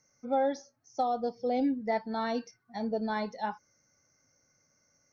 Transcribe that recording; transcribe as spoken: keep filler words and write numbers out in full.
Rivers saw the film that night and the night after.